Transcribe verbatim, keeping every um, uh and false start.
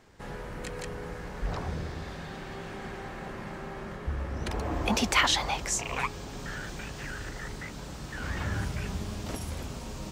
In die Tasche nix.